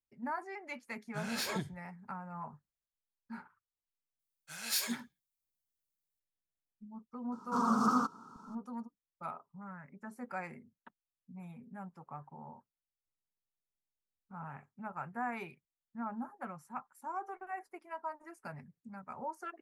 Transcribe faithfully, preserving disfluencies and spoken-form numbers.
馴染んできた気はしますね。あのもともともともとか、はい、いた世界になんとかこう、はい、なんかだいななんだろう、ササードライフ的な感じですかね。なんかオーストラリ